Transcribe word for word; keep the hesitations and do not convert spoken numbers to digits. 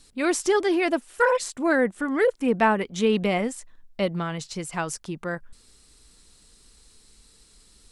You're still to hear the first word from Ruthie about it, Jabez, admonished his housekeeper.